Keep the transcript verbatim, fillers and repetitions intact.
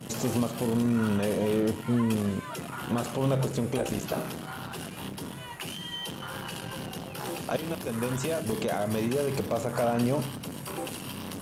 Esto es más por un, eh, un más por una cuestión clasista. Hay una tendencia de que a medida de que pasa cada año